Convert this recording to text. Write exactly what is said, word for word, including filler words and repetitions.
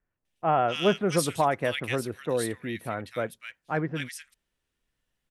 Uh, uh listeners of the podcast have heard this story a few times, but I was in